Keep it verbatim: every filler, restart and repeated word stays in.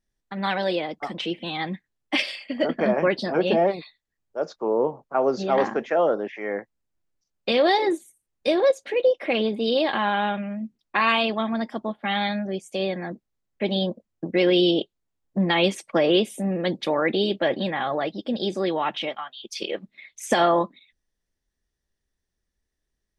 I'm not really a Oh, country fan, okay, unfortunately. okay, that's cool. How was how was Yeah. Coachella this year? It was it was pretty crazy. Um, I went with a couple friends. We stayed in a pretty really nice place in majority, but you know, like you can easily watch it on YouTube. So